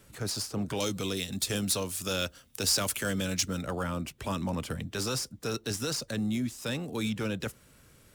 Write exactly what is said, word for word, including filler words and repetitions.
ecosystem globally in terms of the, the self-care management around plant monitoring? Does this does, is this a new thing, or are you doing a different